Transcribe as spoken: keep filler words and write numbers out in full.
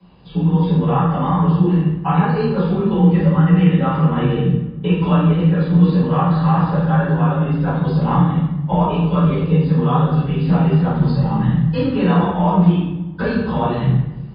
सूरों से मुराद तमाम रसूल हैं और हर एक रसूल को उनके जमाने में निदा फरमाई गई। एक कौल यह है कि रसूलों से मुराद खास सरकार दो आलम अलैहिस्सलाम है और एक कौल यह है कि इनसे मुराद हज़रत ईसा अलैहिस्सलाम है। इनके अलावा और भी कई कौल हैं।